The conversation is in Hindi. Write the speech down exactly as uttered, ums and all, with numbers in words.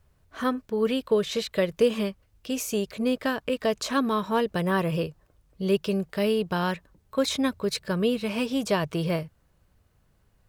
हम पूरी कोशिश करते हैं कि सीखने का एक अच्छा माहौल बना रहे, लेकिन कई बार कुछ न कुछ कमी रह ही जाती है।